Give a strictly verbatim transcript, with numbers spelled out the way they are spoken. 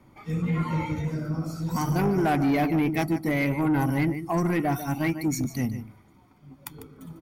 Arraunlariak nekatuta egon arren, aurrera jarraitu zuten.